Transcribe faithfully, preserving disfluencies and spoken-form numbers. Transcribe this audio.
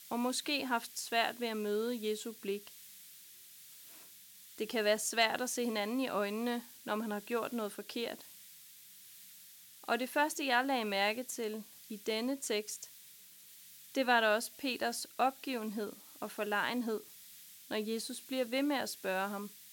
og måske haft svært ved at møde Jesu blik. Det kan være svært at se hinanden i øjnene, når man har gjort noget forkert. Og det første, jeg lagde mærke til i denne tekst, det var da også Peters opgivenhed og forlegenhed, når Jesus bliver ved med at spørge ham,